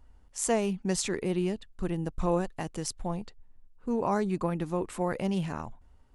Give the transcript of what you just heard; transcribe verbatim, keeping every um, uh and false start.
"Say, Mister Idiot," put in the poet at this point, "who are you going to vote for anyhow?"